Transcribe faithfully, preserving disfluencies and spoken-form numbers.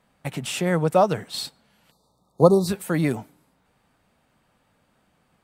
I could share with others. What is it for you?